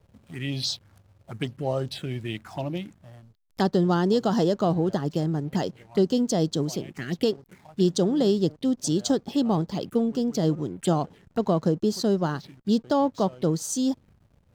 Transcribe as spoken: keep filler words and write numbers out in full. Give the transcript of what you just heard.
It is a big blow to the economy. 達頓話呢個係一個好大嘅問題，對經濟造成打擊。而總理亦都指出希望提供經濟援助，不過佢必須話以多角度思